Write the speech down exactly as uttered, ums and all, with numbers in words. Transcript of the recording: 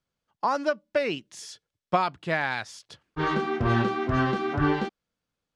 on the Bates Bobcast.